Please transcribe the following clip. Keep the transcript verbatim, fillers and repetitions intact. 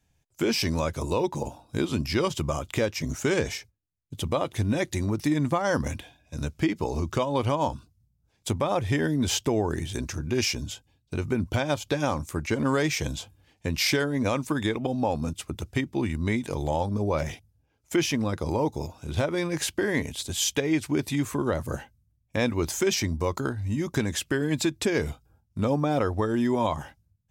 Fishing like a local isn't just about catching fish. It's about connecting with the environment and the people who call it home. It's about hearing the stories and traditions that have been passed down for generations and sharing unforgettable moments with the people you meet along the way. Fishing like a local is having an experience that stays with you forever. And with Fishing Booker, you can experience it too, no matter where you are.